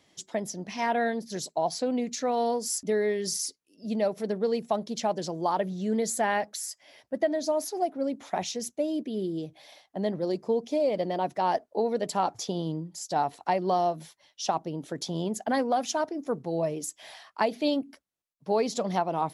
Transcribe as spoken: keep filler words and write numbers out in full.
prints and patterns. There's also neutrals. There's, you know, for the really funky child, there's a lot of unisex, but then there's also like really precious baby and then really cool kid. And then I've got over the top teen stuff. I love shopping for teens and I love shopping for boys. I think boys don't have an